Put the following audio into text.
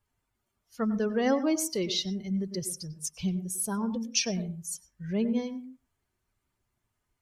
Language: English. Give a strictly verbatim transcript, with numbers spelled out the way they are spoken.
From the railway station in the distance came the sound of trains, ringing